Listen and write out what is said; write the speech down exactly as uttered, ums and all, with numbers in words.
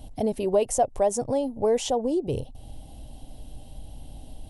And if he wakes up presently, where shall we be?